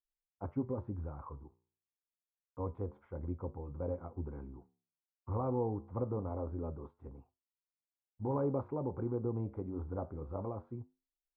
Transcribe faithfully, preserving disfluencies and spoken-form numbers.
a čupla si k záchodu. Otec však vykopol dvere a udrel ju. Hlavou tvrdo narazila do steny. Bola iba slabo pri vedomí, keď ju zdrapil za vlasy